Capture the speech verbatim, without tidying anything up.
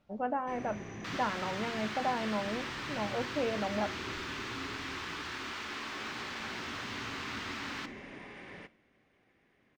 น้องก็ได้แบบด่าน้องยังไงก็ได้น้องน้องโอเคน้องแบบ